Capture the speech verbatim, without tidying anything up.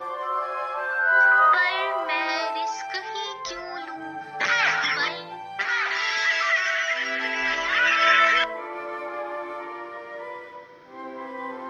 पर मैं रिस्क ही क्यों लूं, पर